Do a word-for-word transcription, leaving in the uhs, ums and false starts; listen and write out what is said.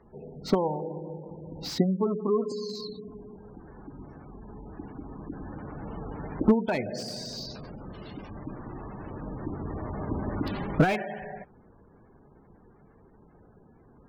So, simple fruits, two types, right?